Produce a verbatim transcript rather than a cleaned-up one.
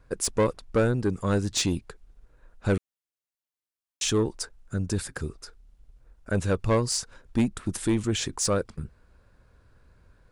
A spot burned in either cheek, her short and difficult, and her pulse beat with feverish excitement.